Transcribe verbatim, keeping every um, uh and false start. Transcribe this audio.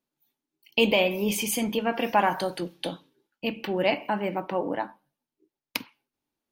Ed egli si sentiva preparato a tutto, eppure aveva paura.